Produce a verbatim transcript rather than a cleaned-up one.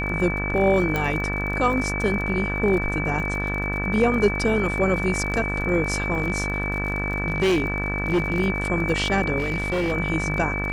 The poor knight constantly hoped that, beyond the turn of one of these cutthroats' haunts, they would leap from the shadow and fall on his back.